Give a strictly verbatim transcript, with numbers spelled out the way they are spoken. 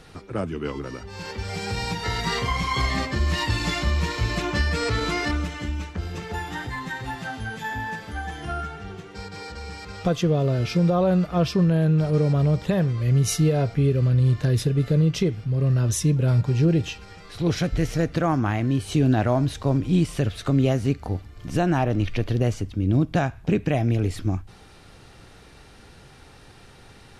Radio Beograda. Pačivala šundalen ašunen romanotem, emisija pi romanita i srbikani čib, moronavsi Branko Đurić. Slušate Svet Roma, emisiju na romskom i srpskom jeziku. Za narednih četrdeset minuta pripremili smo